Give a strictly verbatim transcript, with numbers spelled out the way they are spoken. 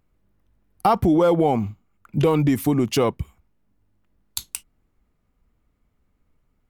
Apple wey warm don dey follow chop.